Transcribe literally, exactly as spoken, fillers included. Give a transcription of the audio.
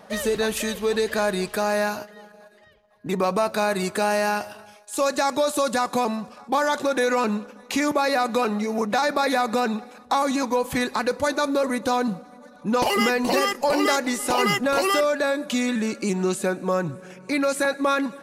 You say them shoes where they carry kaya. The Baba carry kaya. Soldier go, soldier come. Barack no they run. Kill by your gun, you will die by your gun. How you go feel at the point of no return? No men dead under the sun. Now so then kill the innocent man. Innocent man.